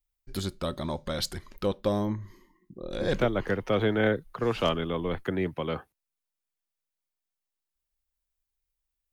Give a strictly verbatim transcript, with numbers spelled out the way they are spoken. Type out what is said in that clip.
sitten aika nopeasti. Tota, ei tällä kertaa siinä ei Cruzanilla ollut ehkä niin paljon